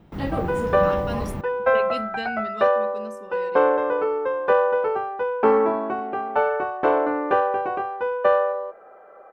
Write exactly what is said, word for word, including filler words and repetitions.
حلو بس عارفة نوستالجيا جدا من وقت ما كنا صغيرين.